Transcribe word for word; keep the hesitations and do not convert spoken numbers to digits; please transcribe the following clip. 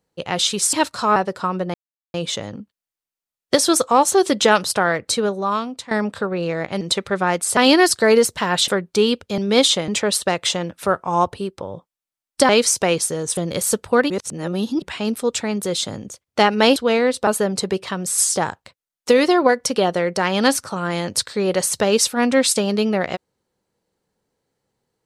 as she have caught the combination. This was also the jumpstart to a long-term career and to provide Diana's greatest passion for deep in mission introspection for all people. Safe spaces and is supporting painful transitions that may swears by them to become stuck. Through their work together, Diana's clients create a space for understanding their